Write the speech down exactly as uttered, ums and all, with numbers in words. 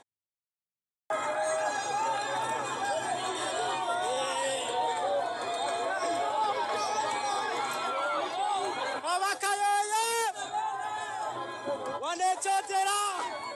Wabakayoye wanechotera